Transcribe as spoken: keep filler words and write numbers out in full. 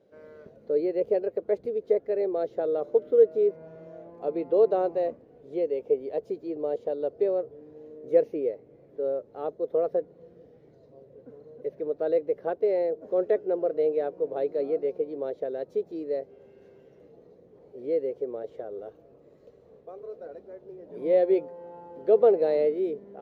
तो ये देखें, अंडर कैपेसिटी भी चेक करें, माशाल्लाह खूबसूरत चीज़। अभी दो दांत है, ये देखें जी, अच्छी चीज़ माशाल्लाह, प्योर जर्सी है। तो आपको थोड़ा सा इसके मुतालिक दिखाते हैं, कॉन्टेक्ट नंबर देंगे आपको भाई का। ये देखें जी माशाल्लाह अच्छी चीज़ है, ये देखें माशाल्लाह। ये अभी गबन गाय है जी।